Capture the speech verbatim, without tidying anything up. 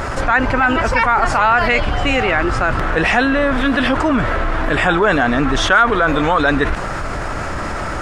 يعني كمان ارتفاع اسعار هيك كثير يعني صار. الحل عند الحكومه. الحل وين يعني؟ عند الشعب ولا عند المول؟ عند